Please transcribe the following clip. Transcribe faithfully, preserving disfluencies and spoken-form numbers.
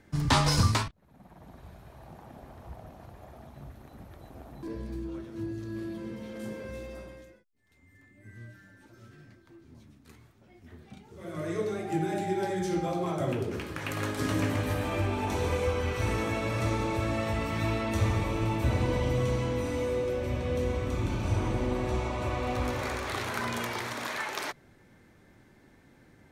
Allora io tra Gennady Gennadievic Dalmatovo.